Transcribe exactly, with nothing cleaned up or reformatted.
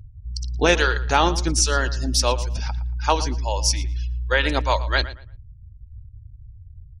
Later, Downs concerned himself with housing policy, writing about rent